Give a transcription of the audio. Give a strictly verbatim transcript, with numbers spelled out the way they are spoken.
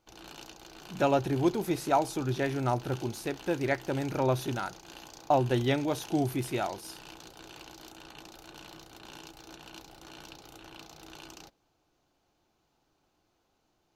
De l'atribut oficial sorgeix un altre concepte directament relacionat, el de llengües cooficials.